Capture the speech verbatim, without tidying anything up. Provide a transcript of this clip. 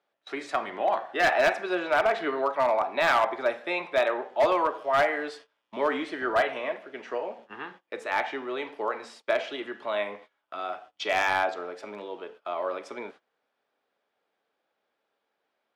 Please tell me more. Yeah, and that's a position I've actually been working on a lot now because I think that it, although it requires more use of your right hand for control, mm-hmm. it's actually really important, especially if you're playing uh, jazz or like something a little bit, uh, or like something